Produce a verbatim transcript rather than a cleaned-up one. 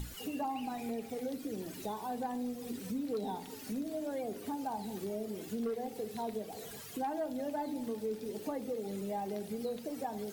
ထူထောင်နိုင်တယ်ဆိုလို့ရှိရင်ဒါအာဇာနည်ကြီးတွေဟာမိမိတို့ရဲ့ချမ်းသာမှုတွေနဲ့ဒီလိုပဲစိတ်ထားကြပါကျမတို့မျိုးသားဒီမိုကရေစီအဖွဲ့ချုပ်ဝင်တွေကလည်းဒီလိုစိတ်ဓာတ်မျိုး